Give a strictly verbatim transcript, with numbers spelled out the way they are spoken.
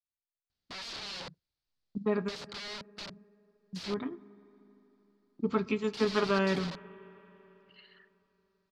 ¿Verdadera? ¿Y por qué dices que es verdadero?